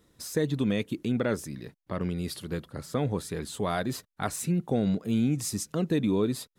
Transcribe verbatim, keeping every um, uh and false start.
Sede do M E C em Brasília. Para o ministro da Educação, Rocieli Soares, assim como em índices anteriores,